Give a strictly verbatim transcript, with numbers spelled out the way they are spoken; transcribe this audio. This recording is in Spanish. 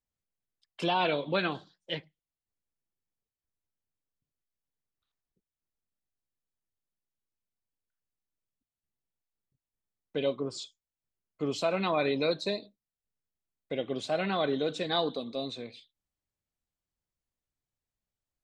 Claro, bueno, es pero cruz- cruzaron a Bariloche, pero cruzaron a Bariloche en auto entonces.